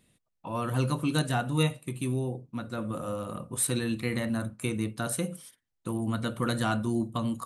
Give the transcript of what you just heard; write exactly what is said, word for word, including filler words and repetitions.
और हल्का फुल्का जादू है, क्योंकि वो मतलब अ, उससे रिलेटेड है, नर्क के देवता से। तो मतलब थोड़ा जादू, पंख